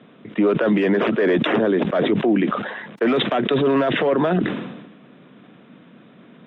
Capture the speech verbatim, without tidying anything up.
efectivo también esos derechos al espacio público. Entonces los pactos son una forma